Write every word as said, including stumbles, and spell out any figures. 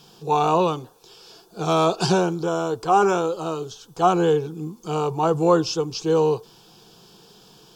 while, and uh, and uh, kind of, uh, kind of, uh, my voice, I'm still